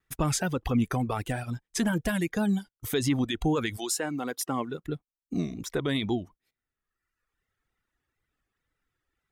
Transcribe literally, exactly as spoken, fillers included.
Vous pensez à votre premier compte bancaire. Tu sais, dans le temps à l'école, là, vous faisiez vos dépôts avec vos scènes dans la petite enveloppe. Là. Hum, c'était bien beau.